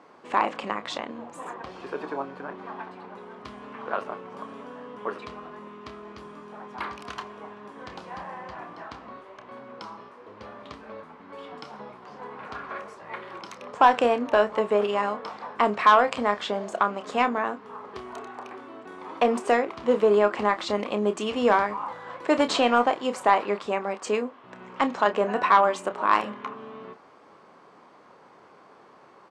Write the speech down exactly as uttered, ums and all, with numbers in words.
five connections. She said fifty-one tonight. But that's not. Where's it? Plug in both the video and power connections on the camera. Insert the video connection in the D V R for the channel that you've set your camera to, and plug in the power supply.